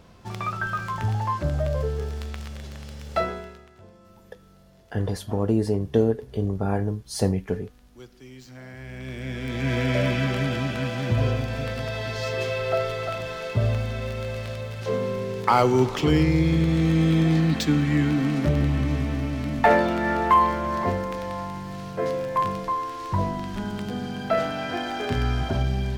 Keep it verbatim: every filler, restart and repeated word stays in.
And his body is interred in Varnum Cemetery. With these hands, I will cling to you.